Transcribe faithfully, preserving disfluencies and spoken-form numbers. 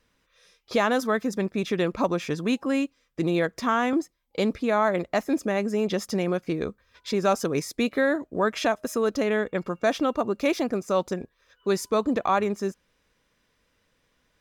Kiana's work has been featured in Publishers Weekly, The New York Times, N P R, and Essence Magazine, just to name a few. She's also a speaker, workshop facilitator, and professional publication consultant who has spoken to audiences